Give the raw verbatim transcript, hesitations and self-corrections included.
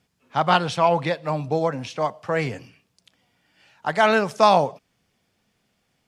How about us all getting on board and start praying? I got a little thought.